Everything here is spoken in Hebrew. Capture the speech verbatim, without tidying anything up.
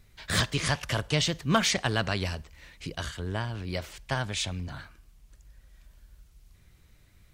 חתיכת קרקשת, מה שעלה ביד. היא אכלה ויפתה ושמנה.